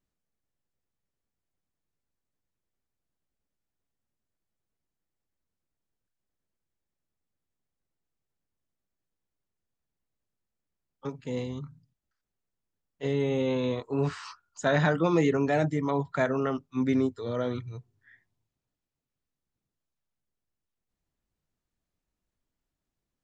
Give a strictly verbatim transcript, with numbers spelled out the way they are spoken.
Ok. Eh, uf, ¿sabes algo? Me dieron ganas de irme a buscar una- un vinito ahora mismo.